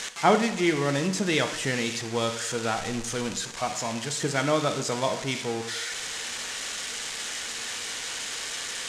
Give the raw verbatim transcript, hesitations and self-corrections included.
How did you run into the opportunity to work for that influencer platform? Just because I know that there's a lot of people